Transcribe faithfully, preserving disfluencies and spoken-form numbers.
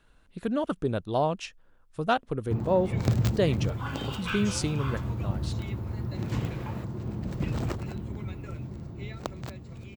He could not have been at large, for that would have involved danger of his being seen and recognized.